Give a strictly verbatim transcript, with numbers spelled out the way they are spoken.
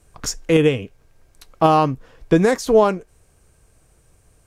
It ain't. Um, the next one